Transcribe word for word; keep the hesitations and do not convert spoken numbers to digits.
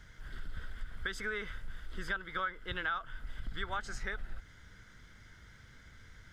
Basically, he's gonna be going in and out. If you watch his hip,